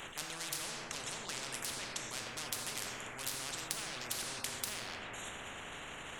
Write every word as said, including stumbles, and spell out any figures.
and the result, though wholly unexpected by the mountaineer, was not entirely so to plan.